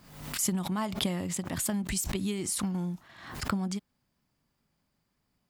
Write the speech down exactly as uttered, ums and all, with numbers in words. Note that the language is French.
c'est normal que cette personne puisse payer son, comment dire,